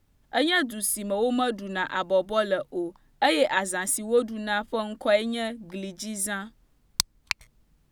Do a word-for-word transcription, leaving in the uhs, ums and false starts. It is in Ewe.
Enye du si me womeɖuna abɔbɔ le o, eye azã si woɖuna ƒe ŋkɔe nye glidizã.